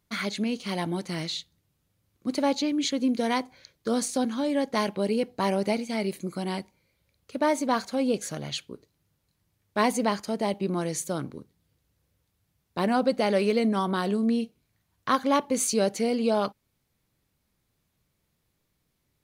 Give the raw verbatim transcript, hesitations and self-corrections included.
حجمه کلماتش متوجه می شدیم دارد داستانهایی را درباره برادری تعریف می کند که بعضی وقتها یک سالش بود. بعضی وقتها در بیمارستان بود. بنا به دلایل نامعلومی اغلب به سیاتل یا